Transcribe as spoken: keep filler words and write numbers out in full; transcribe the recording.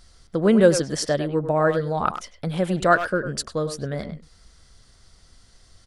The windows of the study were barred and locked, and heavy dark curtains closed them in.